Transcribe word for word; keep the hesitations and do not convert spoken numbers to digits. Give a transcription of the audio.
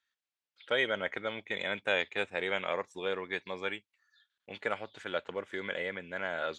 طيب أنا كده ممكن يعني أنت كده تقريبًا قربت تغيّر وجهة نظري، ممكن أحُط في الاعتبار في يوم من الأيام إن أنا